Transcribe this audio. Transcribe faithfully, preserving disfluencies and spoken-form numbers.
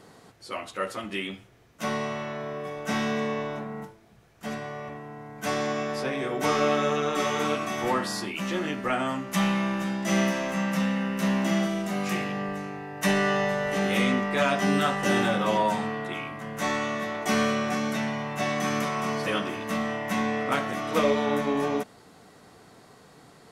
The song starts on D. Say a word for C. Jimmy Brown. G. He ain't got nothing at all. D. Say on D. I can close.